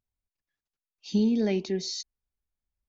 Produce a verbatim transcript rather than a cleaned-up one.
He later sued